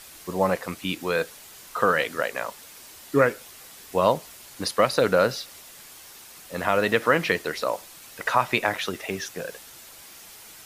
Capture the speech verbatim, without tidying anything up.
would want to compete with Keurig right now. Right. Well, Nespresso does. And how do they differentiate themselves? The coffee actually tastes good.